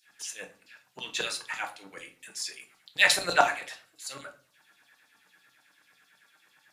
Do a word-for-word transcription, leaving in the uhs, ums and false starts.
That's it. We'll just have to wait and see. Next on the docket, some